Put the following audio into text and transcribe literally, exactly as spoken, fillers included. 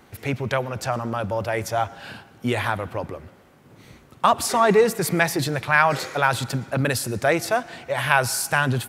If people don't want to turn on mobile data, you have a problem. Upside is this message in the cloud allows you to administer the data. It has standard